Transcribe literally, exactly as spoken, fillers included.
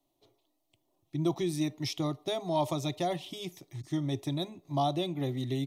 bin dokuz yüz yetmiş dörtte muhafazakar Heath hükümetinin maden greviyle